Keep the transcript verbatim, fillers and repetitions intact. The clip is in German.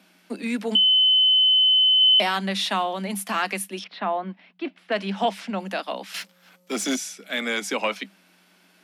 Übung. Sterne schauen, ins Tageslicht schauen. Gibt es da die Hoffnung darauf? Das ist eine sehr häufig